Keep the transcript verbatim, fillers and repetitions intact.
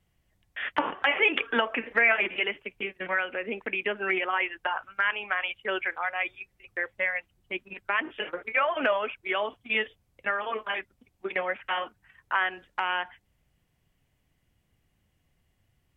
I think, look, it's a very idealistic view of the world. I think what he doesn't realise is that many, many children are now using their parents and taking advantage of it. We all know it. We all see it in our own lives. We know ourselves. And uh,